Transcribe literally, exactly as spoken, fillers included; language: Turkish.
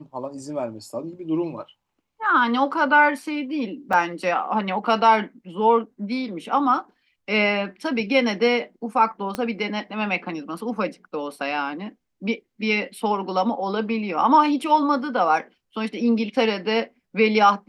falan izin vermesi lazım gibi bir durum var. Yani o kadar şey değil bence. Hani o kadar zor değilmiş ama e, tabii gene de ufak da olsa bir denetleme mekanizması, ufacık da olsa yani bir, bir sorgulama olabiliyor. Ama hiç olmadığı da var. Sonuçta İngiltere'de veliaht